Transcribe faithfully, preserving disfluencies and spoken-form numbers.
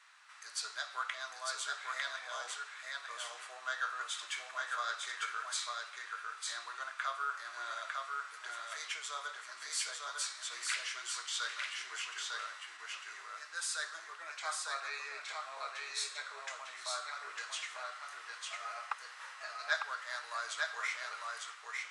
It's a network analyzer, network analyzer, and goes from four megahertz to two point five gigahertz. And we're going to cover, and we're going to cover the different features of it, different features of it, so you can choose which segment you wish to. You wish to. In this segment, we're going to talk about A A Technologies Echo twenty-five hundred instrument, and the network analyzer portion.